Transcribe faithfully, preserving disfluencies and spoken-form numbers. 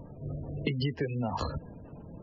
Иди ты нах!